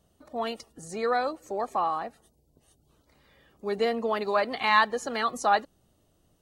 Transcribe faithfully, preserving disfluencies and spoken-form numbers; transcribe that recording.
point zero four five. We're then going to go ahead and add this amount inside.